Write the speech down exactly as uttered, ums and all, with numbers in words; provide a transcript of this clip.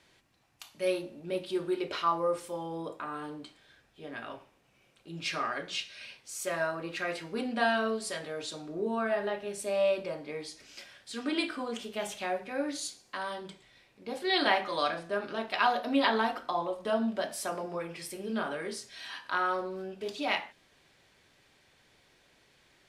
they make you really powerful and, you know, in charge. So they try to win those, and there's some war, like I said, and there's some really cool kick-ass characters, and definitely like a lot of them. Like, I, I mean, I like all of them, but some are more interesting than others. Um, but yeah.